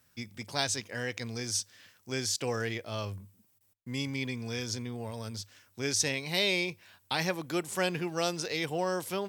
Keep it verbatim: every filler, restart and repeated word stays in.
the, the classic Eric and Liz Liz story of me meeting Liz in New Orleans. Liz saying, "Hey, I have a good friend who runs a horror film